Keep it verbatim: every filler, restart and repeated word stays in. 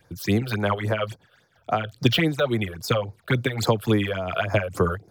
it seems, and now we have uh, the change that we needed. So good things hopefully uh, ahead for